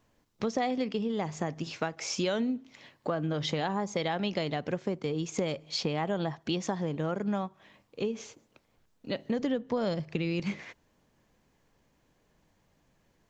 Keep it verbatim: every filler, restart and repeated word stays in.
Vos sabés lo que es la satisfacción cuando llegás a cerámica y la profe te dice, llegaron las piezas del horno. Es... No, no te lo puedo describir.